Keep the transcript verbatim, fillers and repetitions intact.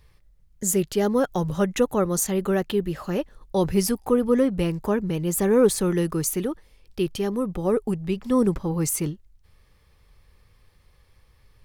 যেতিয়া মই অভদ্ৰ কৰ্মচাৰীগৰাকীৰ বিষয়ে অভিযোগ কৰিবলৈ বেংকৰ মেনেজাৰৰ ওচৰলৈ গৈছিলো তেতিয়া মোৰ বৰ উদ্বিগ্ন অনুভৱ হৈছিল।